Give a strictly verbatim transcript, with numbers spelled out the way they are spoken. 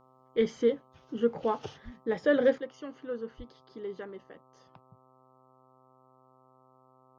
Et c'est, je crois, la seule réflexion philosophique qu'il ait jamais faite.